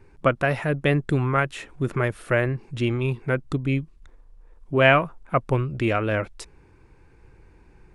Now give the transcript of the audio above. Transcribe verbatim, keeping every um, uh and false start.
but I had been too much with my friend Jimmy not to be well upon the alert.